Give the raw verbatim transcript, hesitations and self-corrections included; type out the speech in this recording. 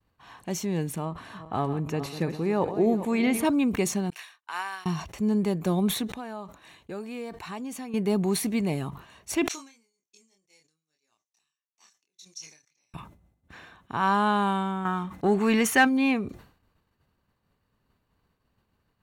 하시면서 어 문자 주셨고요. 오구일삼 님께서는 "아 듣는데 너무 슬퍼요. 여기에 반 이상이 내 모습이네요. 슬픔은 있는데 눈물이 없다." 딱 요즘 제가 그래요. 아 오구일삼 님